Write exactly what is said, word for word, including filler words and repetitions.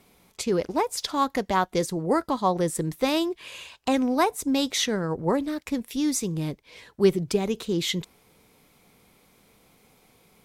to it. Let's talk about this workaholism thing, and let's make sure we're not confusing it with dedication.